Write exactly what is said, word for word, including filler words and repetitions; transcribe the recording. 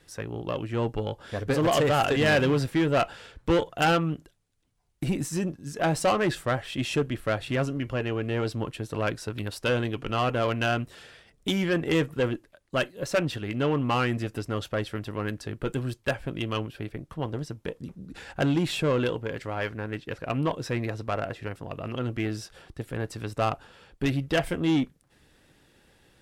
say, well, that was your ball. There's a, a lot of, of that. Yeah, there was a few of that. But um, he's in, uh, Sane's fresh. He should be fresh. He hasn't been playing anywhere near as much as the likes of, you know, Sterling or Bernardo. And um, even if there, like, essentially, no one minds if there's no space for him to run into. But there was definitely moments where you think, come on, there is a bit, at least show a little bit of drive and energy. I'm not saying he has a bad attitude or anything like that. I'm not going to be as definitive as that. But he definitely,